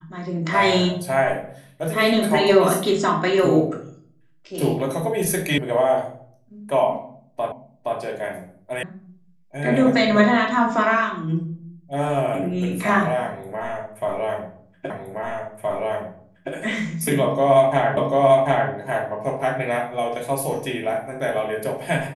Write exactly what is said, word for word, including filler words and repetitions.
หมายถึงไทอ่ายใช่แล้วทีนี้ไทยหนึ่งปเขาก็มีระโยคอังกฤษสองประโยถูกคโอเคถูกแล้วเขาก็มีสกิลเหมือนกับว่าอืกอดมตอนตอนเจอกันอะไรเออก็ดูเป็นวัแบบฒนธรรมฝรั่งอ่าอย่างนี้ดูเป็นฝค่ะ รั่งมากฝรั่งฝรั่งมากฝรั่งซึ่งเราก็ห่างเราก็ห่างห่างมาสักพักหนึ่งละเราจะเข้าโซนจีนละตั้งแต่เราเรียนจบ